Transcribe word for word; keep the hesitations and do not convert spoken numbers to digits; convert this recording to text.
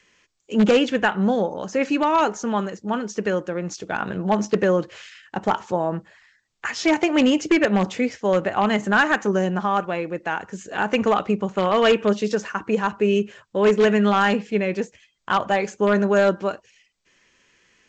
engage with that more. So if you are someone that wants to build their Instagram and wants to build a platform, actually, I think we need to be a bit more truthful, a bit honest. And I had to learn the hard way with that, because I think a lot of people thought, oh, April, she's just happy, happy, always living life, you know, just out there exploring the world. But